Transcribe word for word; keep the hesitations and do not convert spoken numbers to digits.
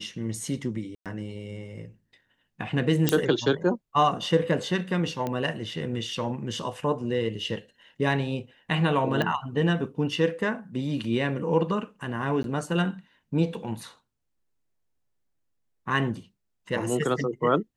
مش مش سي تو بي يعني. احنا بيزنس شركة لشركة. اه شركه لشركه، مش عملاء لش... مش عم... مش افراد ل... لشركه. يعني ايه؟ احنا العملاء مم. عندنا بتكون شركه بيجي يعمل اوردر، انا عاوز مثلا مية اونصه عندي في طب على ممكن أسأل السيستم. سؤال؟